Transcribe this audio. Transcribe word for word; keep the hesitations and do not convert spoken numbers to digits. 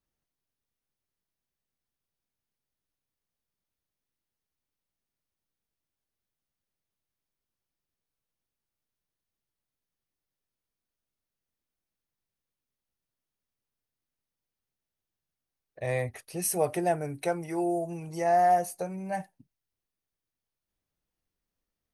آه كنت لسه واكلها من كام يوم، يا استنى.